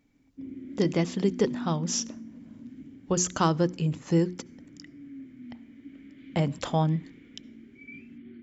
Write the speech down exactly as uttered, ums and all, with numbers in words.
The desolated house was covered in filth and torn